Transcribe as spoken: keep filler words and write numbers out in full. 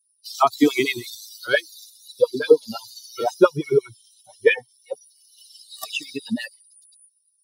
not feeling anything, right? Still be moving though. Yeah, still be moving. Good. Yep. Make sure you get the neck.